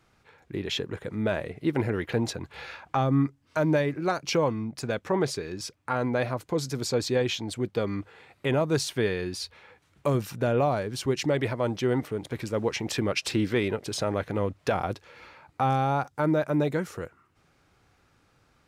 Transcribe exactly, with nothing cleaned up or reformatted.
leadership, look at May, even Hillary Clinton, um, and they latch on to their promises and they have positive associations with them in other spheres of their lives, which maybe have undue influence because they're watching too much T V, not to sound like an old dad, uh, and, they, and they go for it.